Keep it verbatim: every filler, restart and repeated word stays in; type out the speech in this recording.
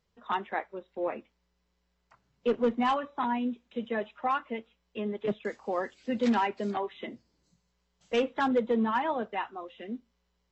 the contract was void. It was now assigned to Judge Crockett in the district court, who denied the motion. Based on the denial of that motion,